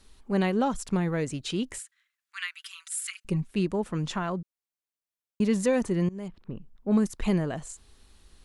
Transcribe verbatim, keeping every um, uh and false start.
when I lost my rosy cheeks, when I became sick and feeble from childbirth, he deserted and left me, almost penniless.